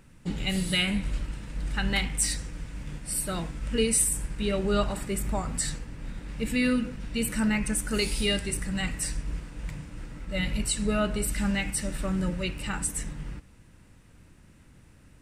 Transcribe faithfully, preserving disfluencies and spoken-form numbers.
and then connect. So please be aware of this point. If you disconnect, just click here, disconnect. Then it will disconnect from the webcast.